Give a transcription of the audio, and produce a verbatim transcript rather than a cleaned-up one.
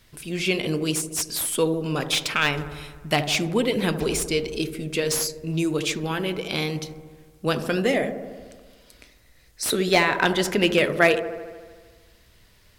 confusion and wastes so much time that you wouldn't have wasted if you just knew what you wanted and went from there. So yeah, I'm just gonna get right